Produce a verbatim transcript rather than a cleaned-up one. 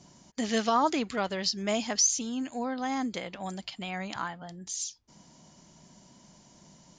The Vivaldi brothers may have seen or landed on the Canary Islands.